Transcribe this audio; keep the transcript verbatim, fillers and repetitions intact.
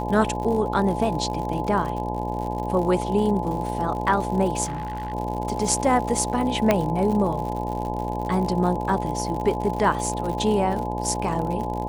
not all unavenged did they die, for with Lean Wolf fell Alf Mason, to disturb the Spanish Main no more, and among others who bit the dust were Geo, Scowry,